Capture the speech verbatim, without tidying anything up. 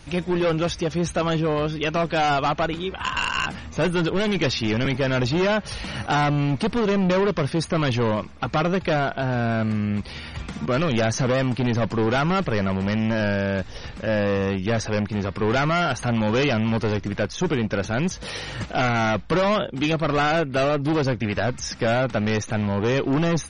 què collons, hòstia, festa major, ja toca, va per aquí, va, saps? Doncs una mica així, una mica energia. Um, què podrem veure per festa major? A part de que um, bueno, ja sabem quin és el programa, perquè en el moment eh, eh, ja sabem quin és el programa, estan molt bé, hi ha moltes activitats superinteressants, eh, però vinc a parlar de dues activitats que també estan molt bé. Una és